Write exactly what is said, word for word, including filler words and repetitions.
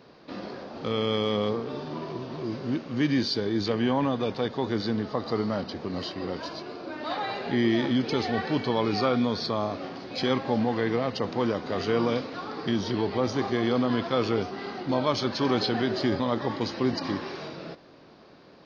E, vidi se iz aviona da je taj kohezijni faktor je najjači kod naših igračica. I juče smo putovali zajedno sa ćerkom moga igrača Poljaka Žele iz Jugoplastike i ona mi kaže, ma vaše cure će biti onako po splitski.